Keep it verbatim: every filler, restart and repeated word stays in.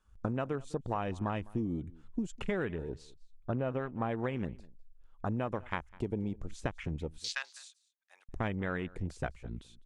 Another supplies my food, whose care it is. Another my raiment. Another hath given me perceptions of sense and primary conceptions.